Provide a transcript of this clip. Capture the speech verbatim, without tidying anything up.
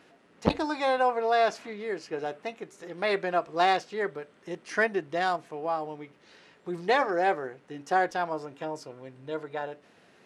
Take a look at it over the last few years, because I think it's it may have been up last year, but it trended down for a while. When we, we've never ever the entire time I was on council, we never got it